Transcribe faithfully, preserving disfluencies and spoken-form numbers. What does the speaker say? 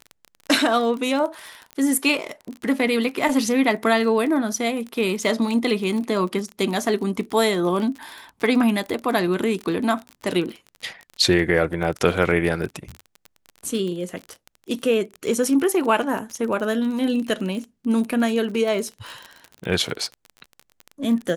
Obvio, pues es que preferible que hacerse viral por algo bueno, no sé, que seas muy inteligente o que tengas algún tipo de don, pero imagínate por algo ridículo, no, terrible. Sí, que al final todos se reirían de ti. Sí, exacto. Y que eso siempre se guarda, se guarda en el internet, nunca nadie olvida eso. Eso es. Entonces,